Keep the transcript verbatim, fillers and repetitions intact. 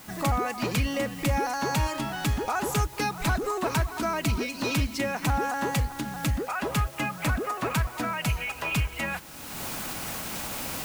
करिले प्यार असो के फगुआ करी इजहार